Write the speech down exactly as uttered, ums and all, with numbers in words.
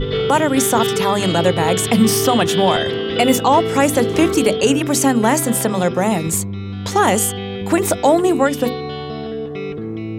buttery soft Italian leather bags, and so much more. And is all priced at fifty to eighty percent less than similar brands. Plus, Quince only works with